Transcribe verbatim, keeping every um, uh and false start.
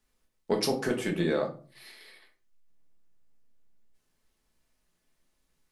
O çok kötüydü ya.